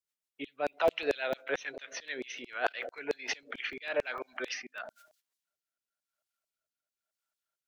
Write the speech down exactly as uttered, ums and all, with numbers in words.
Il vantaggio della rappresentazione visiva è quello di semplificare la complessità.